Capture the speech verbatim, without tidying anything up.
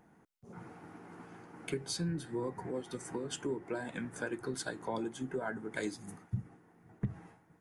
Kitson's work was the first to apply empirical psychology to advertising.